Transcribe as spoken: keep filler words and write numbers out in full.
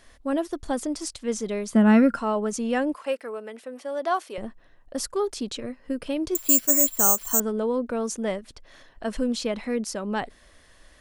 One of the pleasantest visitors that I recall was a young Quaker woman from Philadelphia, a school teacher who came to see for herself how the Lowell girls lived, of whom she had heard so much.